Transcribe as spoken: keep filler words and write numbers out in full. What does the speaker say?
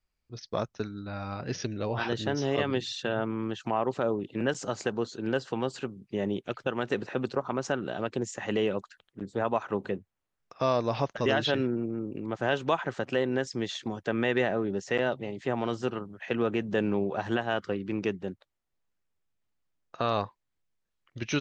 بس بعت الاسم لواحد من علشان هي صحابي. مش مش معروفة قوي. الناس اصل بص، الناس في مصر يعني اكتر مناطق بتحب تروحها مثلا الاماكن الساحلية اكتر اللي فيها بحر وكده. اه، لاحظت دي هذا عشان الاشي. ما فيهاش بحر فتلاقي الناس مش مهتمة بيها قوي، بس هي يعني فيها مناظر حلوة جدا واهلها طيبين جدا. اه، بجوز